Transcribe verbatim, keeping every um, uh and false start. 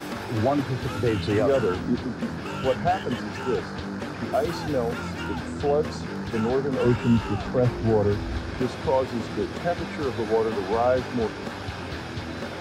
One precipitates the other. other. What happens is this. The ice melts, it floods the northern oceans with fresh water. This causes the temperature of the water to rise more